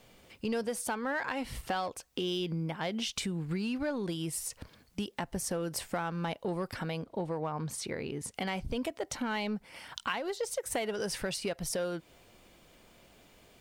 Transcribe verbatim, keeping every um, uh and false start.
You know, this summer I felt a nudge to re-release the episodes from my Overcoming Overwhelm series. And I think at the time, I was just excited about those first few episodes.